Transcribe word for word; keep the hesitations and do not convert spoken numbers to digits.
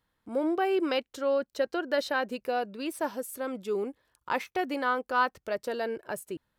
Mumbai metro चतुर्दशाधिक द्विसहस्रं जून् अष्ट दिनाङ्कात् प्रचलन् अस्ति।